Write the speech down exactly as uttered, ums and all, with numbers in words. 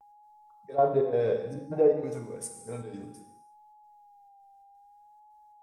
Grande, grande aiuto questo, grande aiuto.